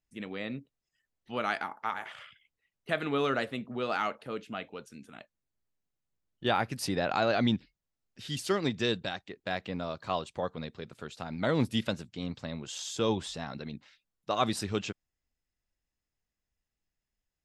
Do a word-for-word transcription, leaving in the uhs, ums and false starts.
going to win. But I, I, I, Kevin Willard, I think, will outcoach Mike Woodson tonight. Yeah, I could see that. I, I mean, he certainly did back back in uh, College Park when they played the first time. Maryland's defensive game plan was so sound. I mean, obviously Hood